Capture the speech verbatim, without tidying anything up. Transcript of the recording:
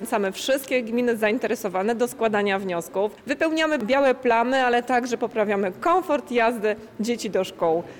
Zachęcamy wszystkie gminy zainteresowane do składania wniosków. Wypełniamy białe plamy, ale także poprawiamy komfort jazdy dzieci do szkół.